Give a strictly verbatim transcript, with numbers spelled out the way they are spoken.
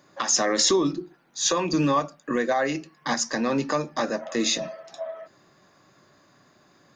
As a result, some do not regard it as a canonical adaptation.